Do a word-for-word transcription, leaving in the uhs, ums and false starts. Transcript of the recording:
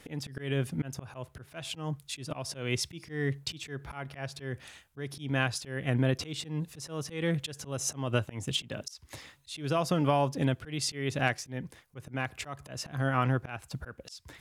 integrative mental health professional. She's also a speaker, teacher, podcaster, Reiki master, and meditation facilitator, just to list some of the things that she does. She was also involved in a pretty serious accident with a Mack truck that's her on her path to purpose.